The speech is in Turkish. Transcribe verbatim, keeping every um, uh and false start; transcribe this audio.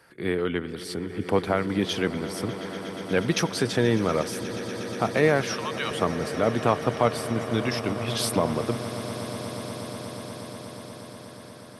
e, ölebilirsin, hipotermi geçirebilirsin. Ya birçok seçeneğin var aslında. Ha, eğer şunu diyorsan mesela bir tahta parçasının üstüne düştüm, hiç ıslanmadım.